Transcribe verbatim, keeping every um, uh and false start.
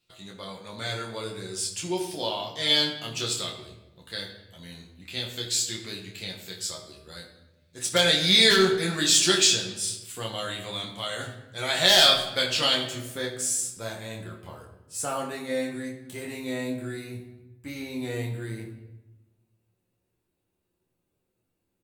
About no matter what it is, to a flaw, and I'm just ugly, okay? I mean, you can't fix stupid, you can't fix ugly, right? It's been a year in restrictions from our evil empire, and I have been trying to fix that anger part. Sounding angry, getting angry, being angry.